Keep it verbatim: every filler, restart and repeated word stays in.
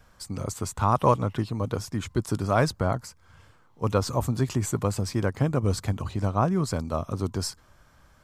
Da ist das Tatort natürlich immer das, die Spitze des Eisbergs und das Offensichtlichste, was das jeder kennt, aber das kennt auch jeder Radiosender. Also das